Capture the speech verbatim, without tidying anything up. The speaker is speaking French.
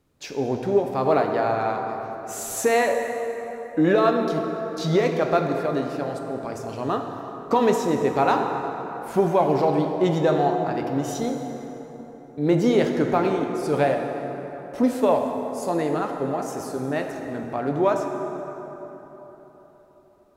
Au retour, enfin voilà, il y a... c'est l'homme qui, qui est capable de faire des différences pour le Paris Saint-Germain. Quand Messi n'était pas là, il faut voir aujourd'hui, évidemment, avec Messi, mais dire que Paris serait plus fort sans Neymar, pour moi, c'est se mettre, même pas le doigt,